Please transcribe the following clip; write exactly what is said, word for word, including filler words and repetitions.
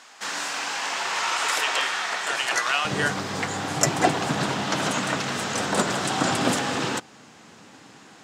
Turning it around here.